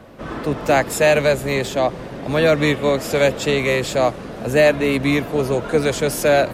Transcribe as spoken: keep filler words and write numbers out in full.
tudták szervezni, és a, a Magyar Birkózók Szövetsége és a, az erdélyi birkózók közös össze